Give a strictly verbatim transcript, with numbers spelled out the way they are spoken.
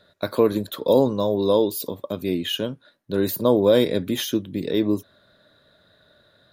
According to all known laws of aviation, there is no way a bee should be able